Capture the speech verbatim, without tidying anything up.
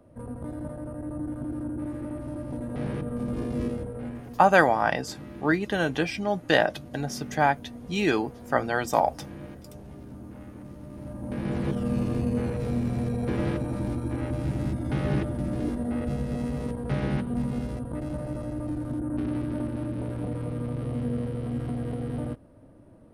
Otherwise, read an additional bit and subtract U from the result.